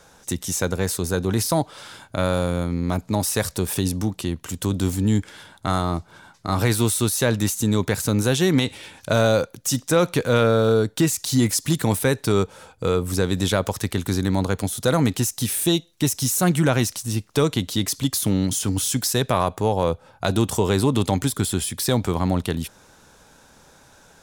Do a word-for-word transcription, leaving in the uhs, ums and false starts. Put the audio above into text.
et qui s'adresse aux adolescents. Euh, maintenant, certes, Facebook est plutôt devenu un, un réseau social destiné aux personnes âgées, mais euh, TikTok, euh, qu'est-ce qui explique en fait, euh, euh, vous avez déjà apporté quelques éléments de réponse tout à l'heure, mais qu'est-ce qui fait, qu'est-ce qui singularise TikTok et qui explique son, son succès par rapport euh, à d'autres réseaux, d'autant plus que ce succès, on peut vraiment le qualifier.